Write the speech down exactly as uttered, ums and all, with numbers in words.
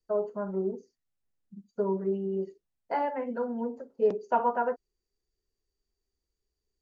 da última vez, sobre... É, me ajudou muito, porque só faltava